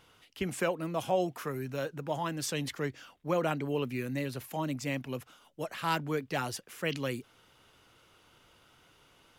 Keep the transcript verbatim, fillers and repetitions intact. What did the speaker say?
Kim Felton and the whole crew, the, the behind-the-scenes crew, well done to all of you. And there's a fine example of what hard work does. Fred Lee.